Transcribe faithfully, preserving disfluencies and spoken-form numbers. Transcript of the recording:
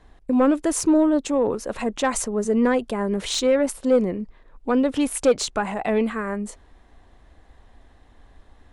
In one of the smaller drawers of her dresser was a nightgown of sheerest linen, wonderfully stitched by her own hand.